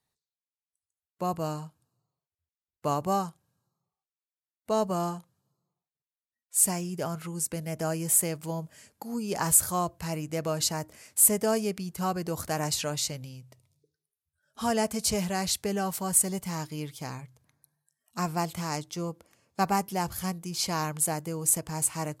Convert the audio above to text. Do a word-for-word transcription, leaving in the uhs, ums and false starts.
بابا، بابا، بابا. سعید آن روز به ندای سوم گویی از خواب پریده باشد صدای بیتاب دخترش را شنید. حالت چهرش بلافاصله تغییر کرد. اول تعجب و بعد لبخندی شرم زده و سپس حرکت